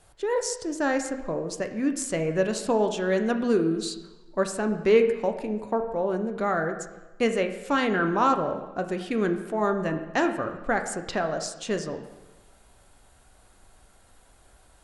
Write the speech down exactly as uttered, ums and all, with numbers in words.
Just as I suppose that you'd say that a soldier in the Blues, or some big hulking corporal in the Guards, is a finer model of the human form than ever Praxiteles chiseled.